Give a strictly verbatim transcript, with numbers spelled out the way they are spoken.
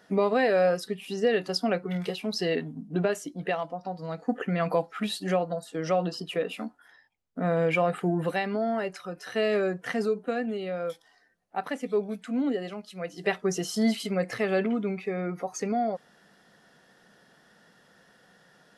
Bah, en vrai, heu, ce que tu disais, de toute façon, la communication, c'est de base, c'est hyper important dans un couple, mais encore plus, genre, dans ce genre de situation. Heu, genre, il faut vraiment être très, heu, très open et heu, après, c'est pas au goût de tout le monde. Il y a des gens qui vont être hyper possessifs, qui vont être très jaloux, donc heu, forcément